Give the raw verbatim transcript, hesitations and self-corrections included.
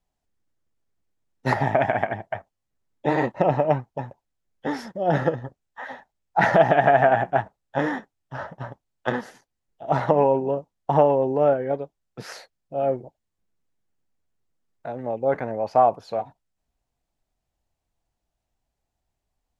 اه والله، اه والله يا جدع. أيوة. الموضوع كان هيبقى صعب الصراحة.